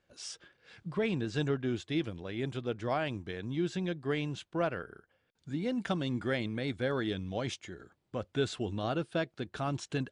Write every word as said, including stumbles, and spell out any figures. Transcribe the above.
Grain is introduced evenly into the drying bin using a grain spreader. The incoming grain may vary in moisture, but this will not affect the constant